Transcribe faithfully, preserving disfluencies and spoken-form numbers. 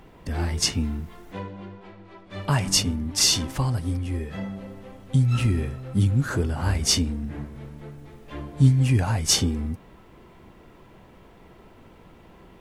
的爱情。爱情启发了音乐，音乐迎合了爱情，音乐爱情